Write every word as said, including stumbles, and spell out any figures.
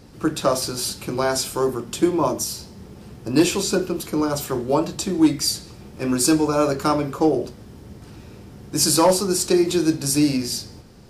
pertussis can last for over two months. Initial symptoms can last for one to two weeks and resemble that of the common cold. This is also the stage of the disease